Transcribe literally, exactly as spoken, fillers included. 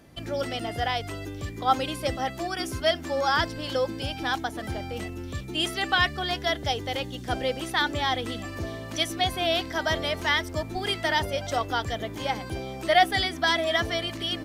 Role में नजर आए थे। कॉमेडी से भरपूर इस फिल्म को आज भी लोग देखना पसंद करते हैं। तीसरे पार्ट को लेकर कई तरह की खबरें भी सामने आ रही हैं, जिसमें से एक खबर ने फैंस को पूरी तरह से चौंका कर रख दिया है। दरअसल इस बार हेरा फेरी तीन